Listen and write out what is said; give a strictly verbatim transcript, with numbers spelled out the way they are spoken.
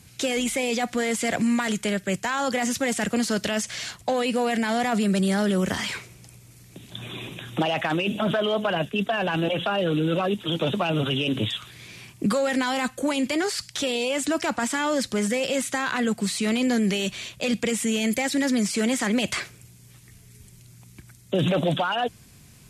que dice ella puede ser malinterpretado. Gracias por estar con nosotras hoy, gobernadora. Bienvenida a W Radio. María Camila, un saludo para ti, para la mesa de W Radio y por supuesto para los oyentes. Gobernadora, cuéntenos qué es lo que ha pasado después de esta alocución en donde el presidente hace unas menciones al Meta. Pues preocupada